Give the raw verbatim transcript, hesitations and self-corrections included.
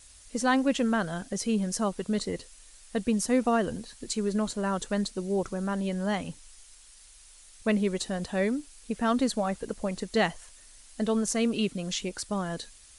His language and manner, as he himself admitted, had been so violent that he was not allowed to enter the ward where Mannion lay. When he returned home, he found his wife at the point of death, and on the same evening she expired,